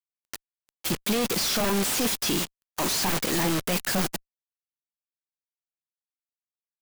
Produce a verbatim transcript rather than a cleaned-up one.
He played a strong fifty outside the linebacker